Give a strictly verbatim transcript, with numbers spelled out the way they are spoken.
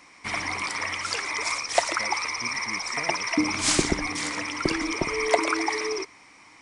That didn't do itself.